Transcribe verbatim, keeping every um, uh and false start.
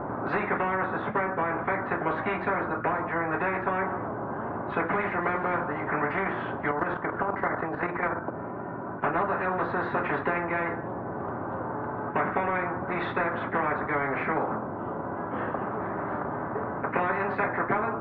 Zika virus is spread by infected mosquitoes that bite during the daytime, so please remember that you can reduce your risk of contracting Zika and other illnesses such as dengue by following these steps prior to going ashore. Apply insect repellent